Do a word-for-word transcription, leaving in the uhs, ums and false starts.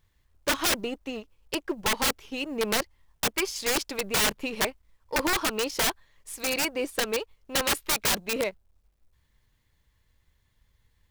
ਤੁਹਾਡੀ ਧੀ ਇੱਕ ਬਹੁਤ ਹੀ ਨਿਮਰ ਅਤੇ ਸ੍ਰੇਸ਼ਠ ਵਿਦਿਆਰਥੀ ਹੈ। ਉਹ ਹਮੇਸ਼ਾ ਸਵੇਰੇ ਦੇ ਸਮੇਂ ਨਮਸਤੇ ਕਰਦੀ ਹੈ।